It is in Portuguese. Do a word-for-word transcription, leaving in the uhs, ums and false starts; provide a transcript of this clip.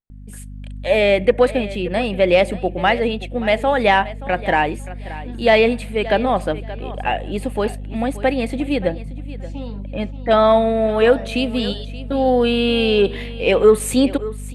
É, depois que a gente, né, envelhece um pouco mais, a gente começa a olhar para trás e aí a gente fica, nossa, a- isso foi uma experiência de vida. Sim. Então, eu tive isso e eu, eu sinto